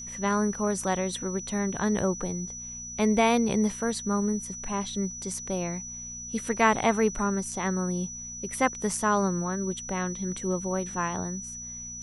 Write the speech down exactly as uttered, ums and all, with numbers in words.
Valancourt's letters were returned unopened, and then, in the first moments of passionate despair, he forgot every promise to Emily, except the solemn one which bound him to avoid violence,